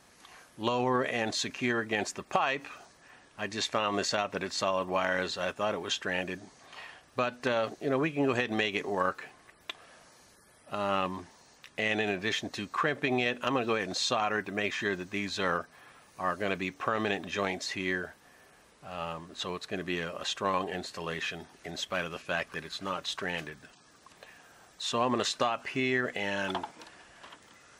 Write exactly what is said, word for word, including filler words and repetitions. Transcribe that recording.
lower and secure against the pipe. I just found this out that it's solid wires. I thought it was stranded. But, uh, you know, we can go ahead and make it work. Um, and in addition to crimping it, I'm going to go ahead and solder it to make sure that these are, are going to be permanent joints here. Um, so it's going to be a, a strong installation in spite of the fact that it's not stranded. So I'm going to stop here and